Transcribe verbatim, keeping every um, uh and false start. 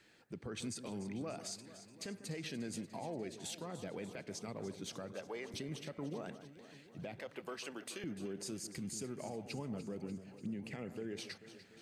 the person's own lust. Temptation isn't always described that way. In fact, it's not always described that way in James chapter one. You back up to verse number two, where it says, consider it all joy, my brethren, when you encounter various